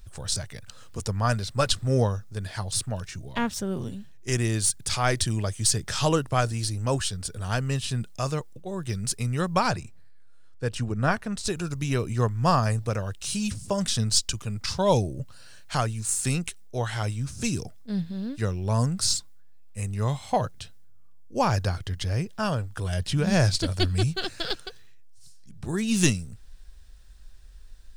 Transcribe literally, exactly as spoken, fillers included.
for a second, but the mind is much more than how smart you are. Absolutely. It is tied to, like you said, colored by these emotions. And I mentioned other organs in your body that you would not consider to be your, your mind, but are key functions to control how you think or how you feel. Mm-hmm. Your lungs and your heart. Why, Doctor J? I'm glad you asked, other me. Breathing.